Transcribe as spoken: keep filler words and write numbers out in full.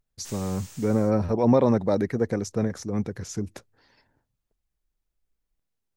اصلا ده انا هبقى مرنك بعد كده كاليستانكس لو انت كسلت.